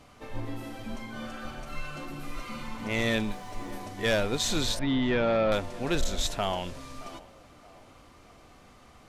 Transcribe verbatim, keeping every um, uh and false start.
And yeah, this is the uh, what is this town?